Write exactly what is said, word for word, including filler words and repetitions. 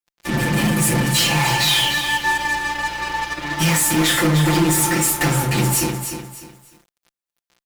Ты меня не замечаешь. Я слишком близко стала к тебе.